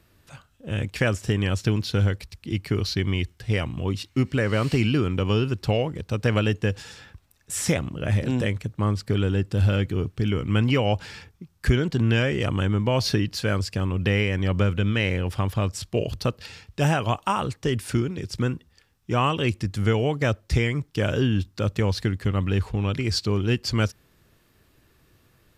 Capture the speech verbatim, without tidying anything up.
eh, kvällstidningar stod inte så högt i kurs i mitt hem. Och upplever jag inte i Lund överhuvudtaget att det var lite sämre helt mm. enkelt. Man skulle lite högre upp i Lund. Men jag kunde inte nöja mig med bara Sydsvenskan och D N. Jag behövde mer och framförallt sport. Så att det här har alltid funnits, men jag har aldrig riktigt vågat tänka ut att jag skulle kunna bli journalist. Och lite som jag